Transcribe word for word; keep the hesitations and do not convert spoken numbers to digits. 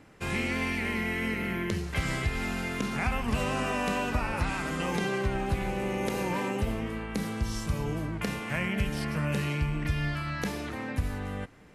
Out of love I know, so ain't it strange?